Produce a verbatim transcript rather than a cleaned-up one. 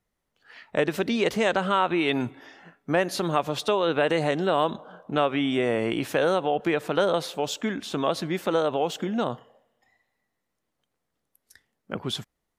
Er det fordi, at her der har vi en mand, som har forstået, hvad det handler om, når vi øh, i fader vor beder forlade os vores skyld, som også vi forlader vores skyldnere? Man kunne